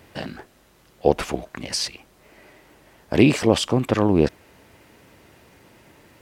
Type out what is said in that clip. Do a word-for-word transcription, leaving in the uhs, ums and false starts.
Odfúkne si. Rýchlo skontroluje